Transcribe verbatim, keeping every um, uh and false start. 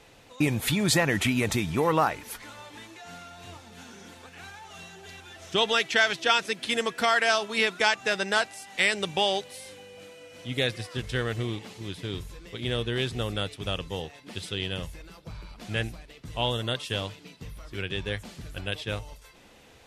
Infuse energy into your life. Joel Blake, Travis Johnson, Keenan McCardell. We have got the, the nuts and the bolts. You guys just determine who, who is who. But, you know, there is no nuts without a bolt, just so you know. And then, all in a nutshell. See what I did there? A nutshell.